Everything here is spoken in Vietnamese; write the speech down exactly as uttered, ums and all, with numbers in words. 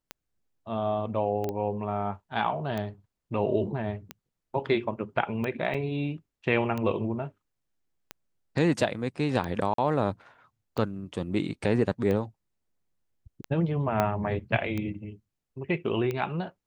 Ờ, đồ gồm là áo nè, đồ uống nè, có khi còn được tặng mấy cái gel năng lượng luôn đó. Thế thì chạy mấy cái giải đó là cần chuẩn bị cái gì đặc biệt không? Nếu như mà mày chạy mấy cái cự ly ngắn á